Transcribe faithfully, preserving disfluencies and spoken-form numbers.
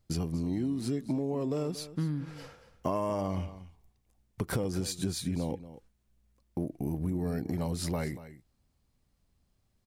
of music, more or less, mm. uh, because it's just, you know, we weren't, you know, it's like